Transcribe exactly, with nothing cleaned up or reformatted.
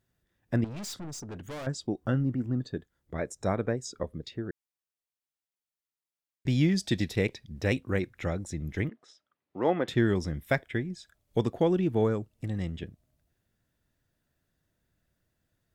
and the usefulness of the device will only be limited by its database of material. Be used to detect date-rape drugs in drinks, raw materials in factories, or the quality of oil in an engine.